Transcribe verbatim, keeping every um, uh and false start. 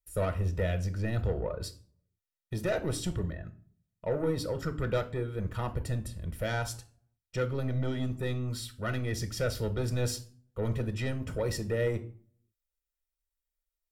thought his dad's example was. His dad was Superman, always ultra-productive and competent and fast, juggling a million things, running a successful business, going to the gym twice a day.